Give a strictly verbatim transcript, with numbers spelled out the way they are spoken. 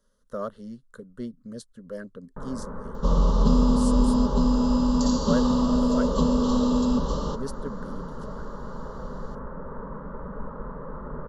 thought he could beat Mister Bantam easily. He was so small, and invited him to fight. Mister B declined.